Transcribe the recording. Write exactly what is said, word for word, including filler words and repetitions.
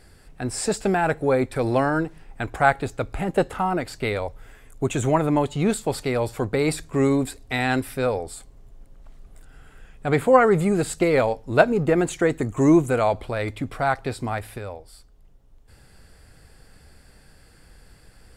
and systematic way to learn and practice the pentatonic scale, which is one of the most useful scales for bass, grooves, and fills. Now, before I review the scale, let me demonstrate the groove that I'll play to practice my fills.